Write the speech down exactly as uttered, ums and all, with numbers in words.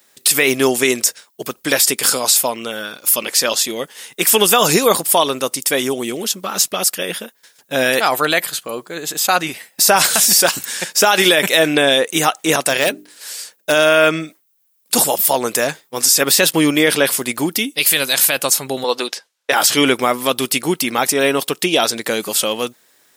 twee nul wint op het plastic gras van, uh, van Excelsior. Ik vond het wel heel erg opvallend dat die twee jonge jongens een basisplaats kregen. Uh, ja, over Lek gesproken. Sadi. Sa- Sa- Sadilek en uh, Ihataren. Um, toch wel opvallend, hè? Want ze hebben zes miljoen neergelegd voor die Guti. Ik vind het echt vet dat Van Bommel dat doet. Ja, schuwelijk. Maar wat doet die Guti? Maakt hij alleen nog tortilla's in de keuken of zo? Wat...